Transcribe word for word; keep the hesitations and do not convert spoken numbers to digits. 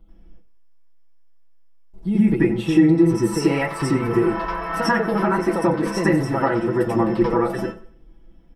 You've been tuned into T F T V, Technical Fanatics' extensive range of Ridge Monkey products.